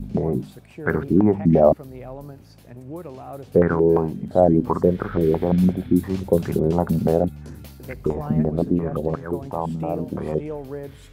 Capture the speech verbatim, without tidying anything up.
Eh, pero sí, enviado. Pero, o sea, yo por dentro sabía que era muy difícil continuar en la carrera. Que defendiendo aquí no me había gustado nada lo que había hecho.